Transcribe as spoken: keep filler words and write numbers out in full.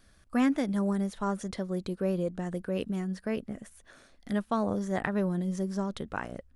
Grant that no one is positively degraded by the great man's greatness, and it follows that everyone is exalted by it.